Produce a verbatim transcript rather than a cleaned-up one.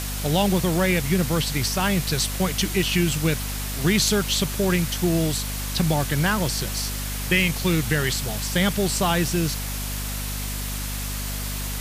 along with an array of university scientists, point to issues with research supporting tools to mark analysis. They include very small sample sizes,